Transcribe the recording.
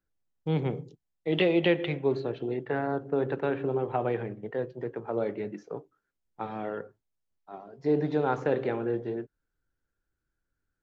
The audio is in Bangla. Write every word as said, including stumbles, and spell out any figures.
হম হম। এটা এটা ঠিক বলছো আসলে। এটা তো এটা তো আসলে আমার ভাবাই হয়নি। এটা কিন্তু একটা ভালো আইডিয়া দিছো। আর আহ, যে দুজন আছে আর কি আমাদের, যে